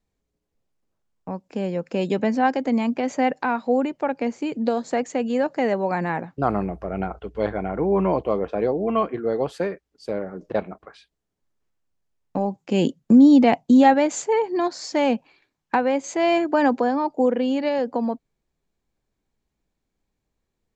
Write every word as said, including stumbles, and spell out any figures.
Ok, ok. Yo pensaba que tenían que ser a juri porque sí, dos sets seguidos que debo ganar. No, no, no, para nada. Tú puedes ganar uno o tu adversario uno y luego se, se alterna, pues. Ok, mira, y a veces, no sé, a veces, bueno, pueden ocurrir eh, como